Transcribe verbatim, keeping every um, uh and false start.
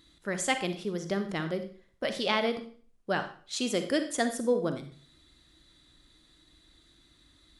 For a second he was dumbfounded, but he added, "Well, she's a good, sensible woman."